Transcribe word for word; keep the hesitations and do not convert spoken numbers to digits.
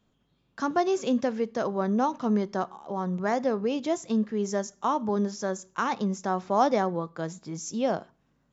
Companies interviewed were non-commuter on whether wages increases or bonuses are in store for their workers this year